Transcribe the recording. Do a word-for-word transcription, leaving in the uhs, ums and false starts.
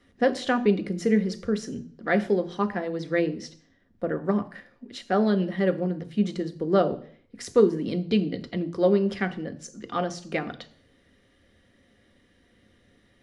Without stopping to consider his person, the rifle of Hawkeye was raised, but a rock, which fell on the head of one of the fugitives below, exposed the indignant and glowing countenance of the honest Gamut.